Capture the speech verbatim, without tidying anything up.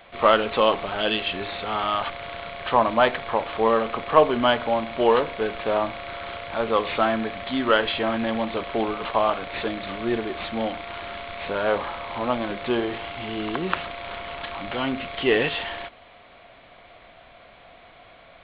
Prototype I had is just uh, trying to make a prop for it. I could probably make one for it, but um, as I was saying, with the gear ratio in there, once I pulled it apart, it seems a little bit small. So what I'm going to do is I'm going to get